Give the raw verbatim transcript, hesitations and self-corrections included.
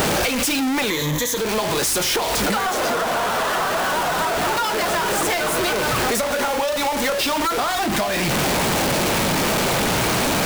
eighteen million dissident novelists are shot. God. God, that upsets me. Is that the kind of world you want for your children? I haven't got any.